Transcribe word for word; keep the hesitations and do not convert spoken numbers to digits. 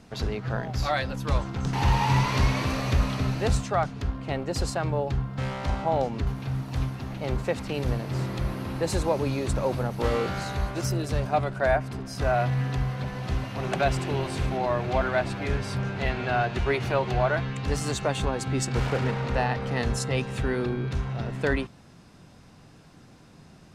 of the occurrence. All right, let's roll. This truck can disassemble a home in fifteen minutes. This is what we use to open up roads. This is a hovercraft. It's uh, one of the best tools for water rescues in uh, debris-filled water. This is a specialized piece of equipment that can snake through uh, thirty